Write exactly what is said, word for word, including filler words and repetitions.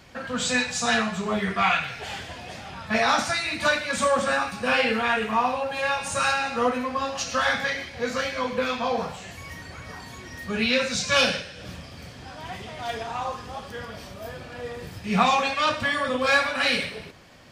one hundred percent sounds the way you're buying it. Hey, I seen you take this horse out today and ride him all on the outside, rode him amongst traffic. This ain't no dumb horse. But he is a stud. He hauled him up here with eleven head.